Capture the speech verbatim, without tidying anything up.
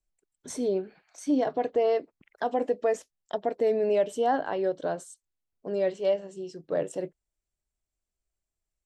Sí, sí, aparte, aparte, pues, aparte de mi universidad, hay otras universidades así súper cercanas